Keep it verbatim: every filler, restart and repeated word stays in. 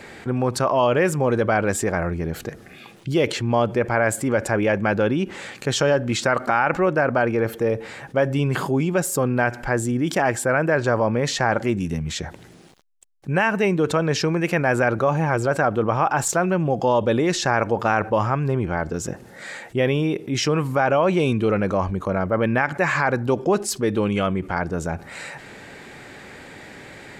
متعارض مورد بررسی قرار گرفته. یک، ماده پرستی و طبیعت مداری که شاید بیشتر غرب رو در بر گرفته و دینخویی و سنت پذیری که اکثرا در جوامع شرقی دیده میشه. نقد این دوتا نشون میده که نظرگاه حضرت عبدالبها اصلا به مقابله شرق و غرب با هم نمیپردازه. یعنی ایشون ورای این دو رو نگاه میکنن و به نقد هر دو قطب دنیا میپردازن.